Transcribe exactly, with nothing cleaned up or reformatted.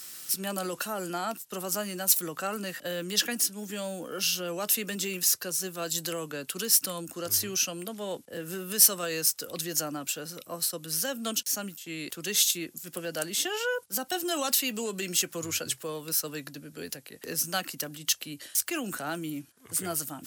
zmiana lokalna, wprowadzanie nazw lokalnych. E, mieszkańcy mówią, że łatwiej będzie im wskazywać drogę turystom, kuracjuszom, no bo Wysowa jest odwiedzana przez osoby z zewnątrz. Sami ci turyści wypowiadali się, że zapewne łatwiej byłoby im się poruszać po Wysowej, gdyby były takie znaki, tabliczki z kierunkami, okay. z nazwami.